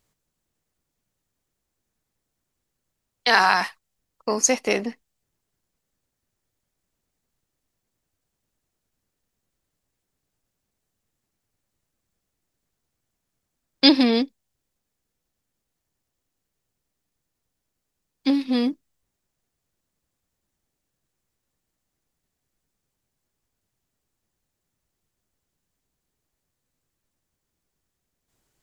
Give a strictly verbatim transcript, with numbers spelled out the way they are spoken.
Ah, com certeza. Uhum, uhum.